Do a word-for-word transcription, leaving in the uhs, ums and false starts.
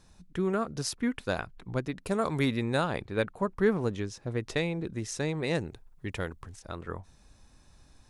do not dispute that, but it cannot be denied that court privileges have attained the same end, returned Prince Andrew.